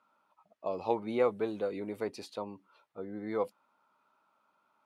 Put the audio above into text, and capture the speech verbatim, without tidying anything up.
uh, how we have built a unified system, uh, we have